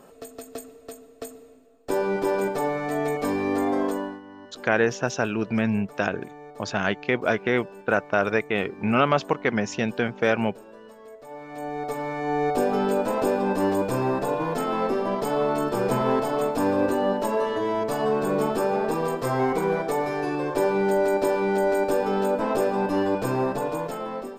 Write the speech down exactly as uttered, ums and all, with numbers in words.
Buscar esa salud mental. O sea, hay que, hay que tratar de que, no nada más porque me siento enfermo.